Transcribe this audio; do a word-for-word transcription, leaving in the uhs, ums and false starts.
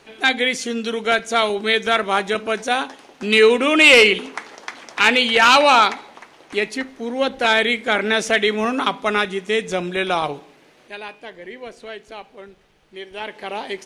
रत्नागिरी सिंधुदुर्गाचा उमेदवार भाजपचा निवडून येईल आणि यावा याची पूर्वतयारी करण्यासाठी म्हणून आपण आज इथे जमलेलो आहोत। त्याला आता घरी बसवायचा आपण निर्धार करा। एक